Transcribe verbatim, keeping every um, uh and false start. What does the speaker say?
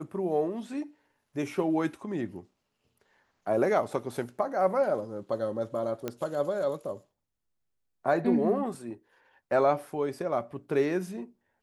pro onze, deixou o oito comigo. Aí legal, só que eu sempre pagava ela, né? Eu pagava mais barato, mas pagava ela e tal. Aí do uhum. onze, ela foi, sei lá, pro treze,